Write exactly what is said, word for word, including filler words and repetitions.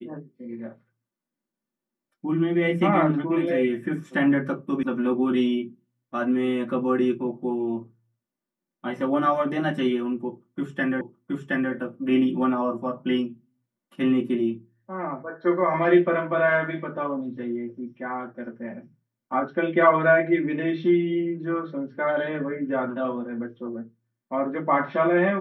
School में भी ऐसे हाँ, गेम स्कूल रखने में चाहिए, फिफ्थ स्टैंडर्ड तक तो भी सब लगोरी, बाद में कबड्डी खो खो, ऐसे वन आवर देना चाहिए उनको, फिफ्थ स्टैंडर्ड फिफ्थ स्टैंडर्ड तक daily one hour for playing, खेलने के लिए। हाँ, बच्चों को हमारी परंपराएं भी पता होनी चाहिए कि क्या करते हैं। आजकल क्या हो रहा है कि विदेशी जो संस्कार है वही ज्यादा हो रहे हैं बच्चों में, और जो पाठशाला है